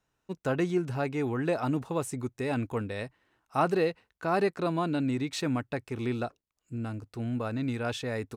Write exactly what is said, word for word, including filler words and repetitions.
ತಡೆಯಿಲ್ದ್ಹಾಗೆ ಒಳ್ಳೆ ಅನುಭವ ಸಿಗುತ್ತೆ ಅನ್ಕೊಂಡೆ, ಆದ್ರೆ ಕಾರ್ಯಕ್ರಮ ನನ್ ನಿರೀಕ್ಷೆ ಮಟ್ಟಕ್ಕಿರ್ಲಿಲ್ಲ, ನಂಗ್ ತುಂಬಾನೇ ನಿರಾಶೆ ಆಯ್ತು.